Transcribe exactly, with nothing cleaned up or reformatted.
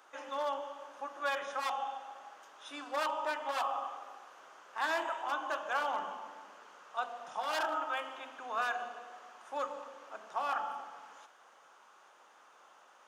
There is no footwear shop. She walked and walked, and on the ground a thorn went into her foot, a thorn.